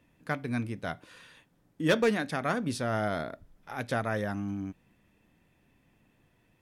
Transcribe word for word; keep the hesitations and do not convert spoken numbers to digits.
dekat dengan kita. Ya banyak cara, bisa acara yang